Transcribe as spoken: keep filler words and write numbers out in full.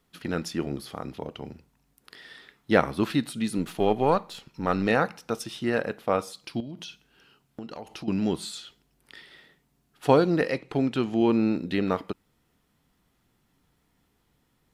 Finanzierungsverantwortung. Ja, soviel zu diesem Vorwort. Man merkt, dass sich hier etwas tut und auch tun muss. Folgende Eckpunkte wurden demnach